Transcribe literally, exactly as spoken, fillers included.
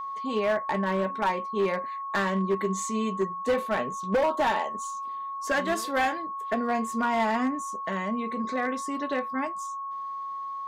here and I apply it here, and you can see the difference, both hands. So I just rinse and rinse my hands, and you can clearly see the difference.